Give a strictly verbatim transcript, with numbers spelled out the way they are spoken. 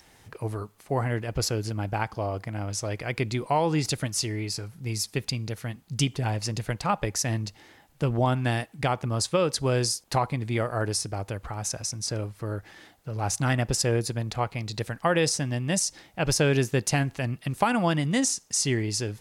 over four hundred episodes in my backlog. And I was like, I could do all these different series of these fifteen different deep dives in different topics. And the one that got the most votes was talking to V R artists about their process. And so for the last nine episodes, I've been talking to different artists. And then this episode is the tenth and, and final one in this series of